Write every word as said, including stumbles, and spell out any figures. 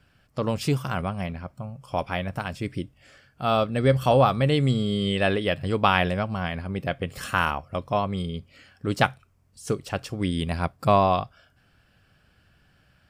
ตกลงชื่อเขาอ่านว่าไงนะครับต้องขออภัยนะถ้าอ่านชื่อผิดในเว็บเขาอ่ะไม่ได้มีรายละเอียดนโยบายอะไรมากมายนะครับมีแต่เป็นข่าวแล้วก็มีรู้จักสุชัชวีนะครับก็